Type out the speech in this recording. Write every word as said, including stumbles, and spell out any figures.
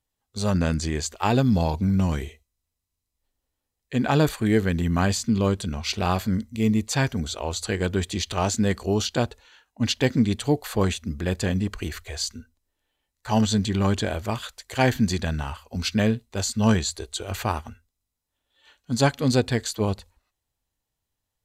sondern sie ist alle Morgen neu. In aller Frühe, wenn die meisten Leute noch schlafen, gehen die Zeitungsausträger durch die Straßen der Großstadt und stecken die druckfeuchten Blätter in die Briefkästen. Kaum sind die Leute erwacht, greifen sie danach, um schnell das Neueste zu erfahren. Nun sagt unser Textwort: